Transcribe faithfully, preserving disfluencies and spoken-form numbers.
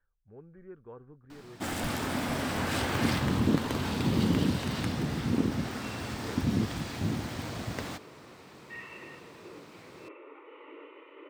মন্দিরের গর্ভগৃহে রয়েছে